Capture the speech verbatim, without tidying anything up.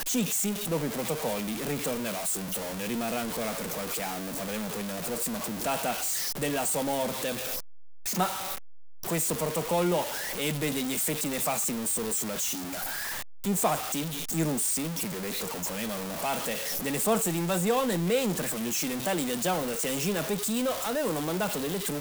Cixi, dopo i protocolli, ritornerà sul trono e rimarrà ancora per qualche anno. Parleremo poi nella prossima puntata della sua morte. Ma questo protocollo ebbe degli effetti nefasti non solo sulla Cina. Infatti i russi, che vi ho detto componevano una parte delle forze di invasione, mentre con gli occidentali viaggiavano da Tianjin a Pechino, avevano mandato delle truppe